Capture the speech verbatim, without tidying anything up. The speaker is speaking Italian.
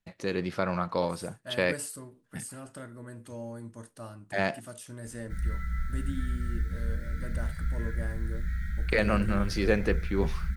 smettere di fare una cosa. Eh, Cioè, questo, questo è un altro argomento importante. Ti eh, faccio un esempio. Vedi eh, The Dark Polo Gang che oppure non, non si sente più.